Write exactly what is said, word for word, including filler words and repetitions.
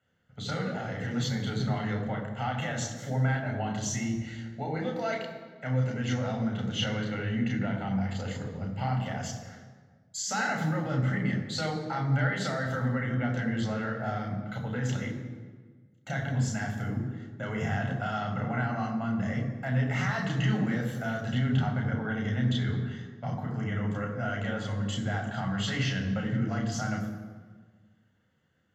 Episode. Uh, if you're listening to this in audio podcast format and want to see what we look like and what the visual element of the show is, go to youtube.com backslash RotoBlend podcast. Sign up for RotoBlend Premium. So I'm very sorry for everybody who got their newsletter um, a couple days late. Technical snafu that we had, uh, but it went out on Monday, and it had to do with uh, the Dune topic that we're going to get into. I'll quickly get over uh, get us over to that conversation. But if you would like to sign up